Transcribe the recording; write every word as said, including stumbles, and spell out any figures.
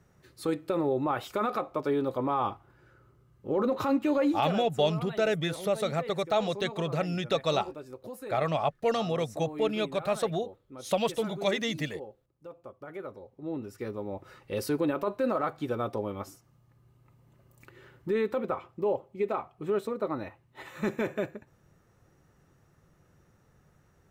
そういったのをまあ引かなかったというのか、まあ俺の環境がいいから。आम बंधुतारे विश्वासघातकता मते क्रोधान्वित कला कारण आपण मोर गोपनीय कथा सब समस्त को कहि देइथिलेだっただけだと思うんですけれども、えー、そういう子に当たってるのはラッキーだなと思います。で、食べた？どう？いけた？後ろにそれたかね